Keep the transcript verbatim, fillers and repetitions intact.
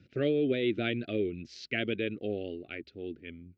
"Throw away thine own, scabbard and all," I told him.